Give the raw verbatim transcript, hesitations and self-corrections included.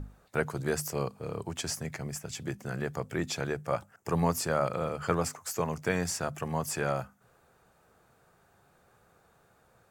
preko dvjesto uh, učesnika. Mislim da će biti jedna lijepa priča, lijepa promocija uh, hrvatskog stolnog tenisa, promocija